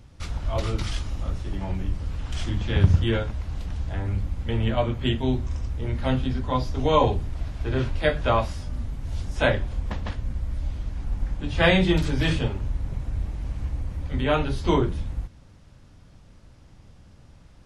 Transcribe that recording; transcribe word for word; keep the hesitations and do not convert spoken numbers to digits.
others uh, sitting on the two chairs here, and many other people in countries across the world that have kept us safe. The change in position can be understood